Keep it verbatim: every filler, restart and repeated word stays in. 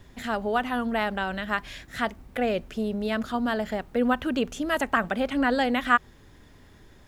ค่ะเพราะว่าทางโรงแรมเรานะคะคัดเกรดพรีเมียมเข้ามาเลยค่ะเป็นวัตถุดิบที่มาจากต่างประเทศทั้งนั้นเลยนะคะ